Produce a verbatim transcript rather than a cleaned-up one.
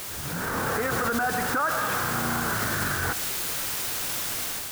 Here for the magic touch.